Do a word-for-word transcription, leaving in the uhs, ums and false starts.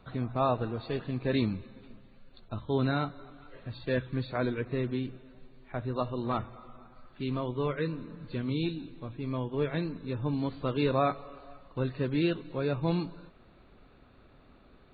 أخ فاضل وشيخ كريم، أخونا الشيخ مشعل العتيبي حفظه الله في موضوع جميل وفي موضوع يهم الصغير والكبير ويهم